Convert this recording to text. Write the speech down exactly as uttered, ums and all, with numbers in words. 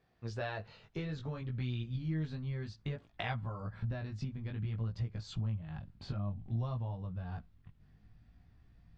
is that it is going to be years and years, if ever, that it's even going to be able to take a swing at. So love all of that.